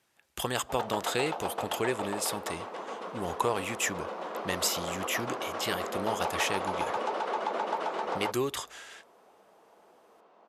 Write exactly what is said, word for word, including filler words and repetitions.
Première porte d'entrée pour contrôler vos données de santé. Ou encore YouTube, même si YouTube est directement rattaché à Google. Mais d'autres